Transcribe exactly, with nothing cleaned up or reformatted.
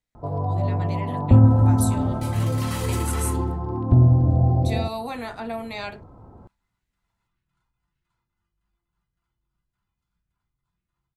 o de la manera en la que los espacios te necesitan. Yo, bueno, a la UNEAR,